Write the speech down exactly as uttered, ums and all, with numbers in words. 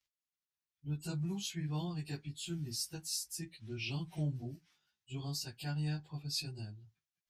Le tableau suivant récapitule les statistiques de Jean Combeau durant sa carrière professionnelle.